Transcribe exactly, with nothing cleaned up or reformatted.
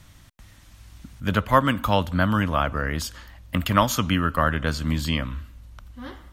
The department called memory libraries and can also be regarded as a museum.